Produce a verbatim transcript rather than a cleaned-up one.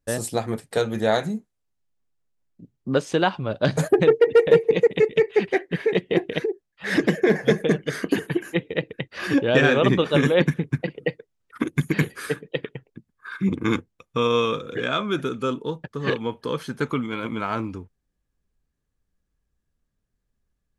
فاهم؟ صوص لحمة الكلب دي عادي. بس لحمة. يعني يعني. برضه خليه. اه يا عم، ده, ده القطة ما بتقفش تاكل من من عنده.